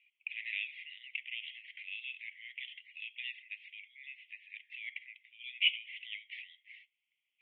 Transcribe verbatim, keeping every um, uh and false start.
Ein Haufen gebranntes Kohle ermöglicht das Ablesen des Volumens des erzeugten Kohlenstoffdioxids.